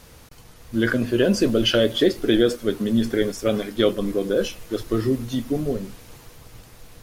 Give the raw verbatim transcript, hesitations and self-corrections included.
Для Конференции большая честь приветствовать министра иностранных дел Бангладеш госпожу Дипу Мони.